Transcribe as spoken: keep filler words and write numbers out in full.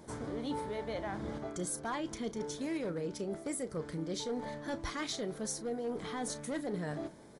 Despite her deteriorating physical condition, her passion for swimming has driven her.